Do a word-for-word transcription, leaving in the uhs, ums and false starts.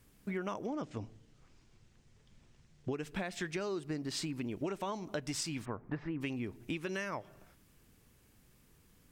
you're not one of them? What if Pastor Joe's been deceiving you? What if I'm a deceiver, deceiving you, even now?